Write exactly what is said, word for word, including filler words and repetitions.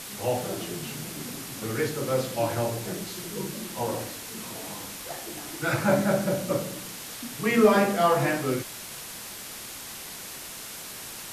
half our church. The rest of us are helpers. All right. We like our hamburgers.